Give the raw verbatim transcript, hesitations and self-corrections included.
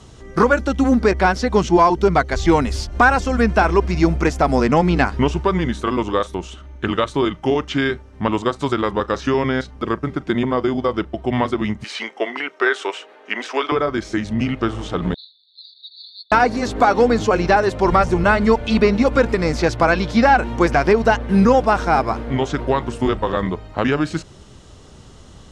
Roberto tuvo un percance con su auto en vacaciones. Para solventarlo pidió un préstamo de nómina. No supe administrar los gastos. El gasto del coche, más los gastos de las vacaciones. De repente tenía una deuda de poco más de veinticinco mil pesos. Y mi sueldo era de seis mil pesos al mes. Ayes pagó mensualidades por más de un año y vendió pertenencias para liquidar, pues la deuda no bajaba. No sé cuánto estuve pagando. Había veces